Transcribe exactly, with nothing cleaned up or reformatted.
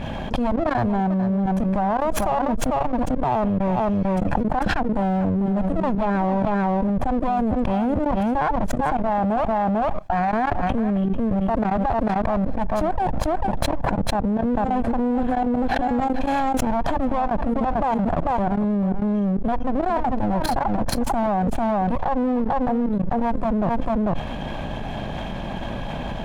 Kiếm mà mà mà chỉ có chỗ một chỗ một cái bòn bòn cũng khó khăn là mình cứ phải vào vào trong quen những cái cái đó ở trong Sài Gòn nữa rồi nữa đó thì mình thì người ta nói bạn nói còn là trước trước trước khoảng tầm năm hai không hai hai năm hai nó tham gia vào cái bóng bàn đỡ bàn nó đúng là một sợ ở trong Sài Gòn Sài Gòn cái ông ông ông nhìn ông ông phân nổi phân nổi